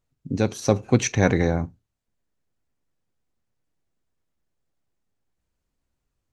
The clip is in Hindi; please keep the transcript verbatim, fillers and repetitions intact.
जब सब कुछ ठहर गया।